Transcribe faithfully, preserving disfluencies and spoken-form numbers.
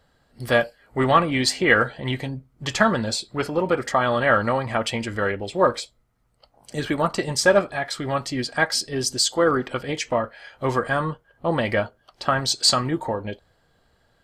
that we want to use here, and you can determine this with a little bit of trial and error, knowing how change of variables works, is we want to, instead of x, we want to use x is the square root of h bar over m omega times some new coordinate.